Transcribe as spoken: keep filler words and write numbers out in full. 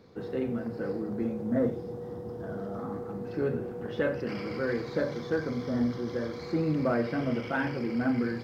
The statements that were being made. Uh, I'm sure that the perception of the various sets of circumstances as seen by some of the faculty members